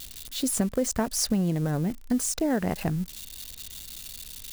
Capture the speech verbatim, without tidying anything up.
She simply stopped swinging a moment and stared at him.